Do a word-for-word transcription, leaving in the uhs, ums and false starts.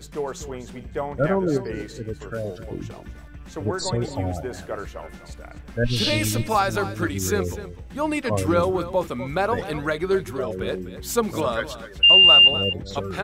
This door swings, we don't Not have the space for a full bookshelf. So we're it's going so to use odd. this gutter shelf instead. Today's supplies are pretty simple. You'll need a drill with both a metal and regular drill bit, some gloves, a level, a pen